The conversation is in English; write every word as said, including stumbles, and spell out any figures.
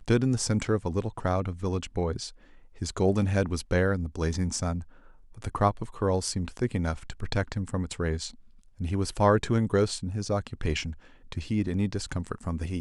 stood in the center of a little crowd of village boys. His golden head was bare in the blazing sun, but the crop of curls seemed thick enough to protect him from its rays, and he was far too engrossed in his occupation to heed any discomfort from the heat.